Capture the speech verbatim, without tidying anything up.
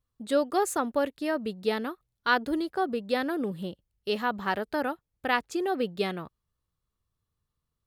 ଯୋଗ ସମ୍ପର୍କୀୟ ବିଜ୍ଞାନ ଆଧୁନିକ ବିଜ୍ଞାନ ନୁହେଁ, ଏହା ଭାରତର ପ୍ରାଚୀନ ବିଜ୍ଞାନ ।